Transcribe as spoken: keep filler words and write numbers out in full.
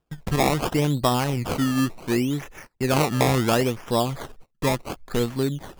Can I stand by and see you freeze? You don't have my right of frost. That's privilege.